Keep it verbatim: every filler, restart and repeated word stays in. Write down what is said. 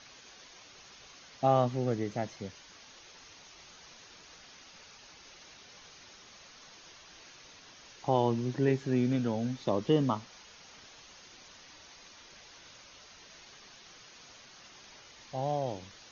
啊，复活节假期。哦，就是类似于那种小镇嘛。哦，